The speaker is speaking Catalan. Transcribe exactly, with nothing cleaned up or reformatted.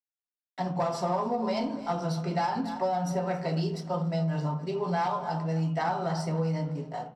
En qualsevol moment, els aspirants poden ser requerits pels membres del tribunal acreditant la seva identitat.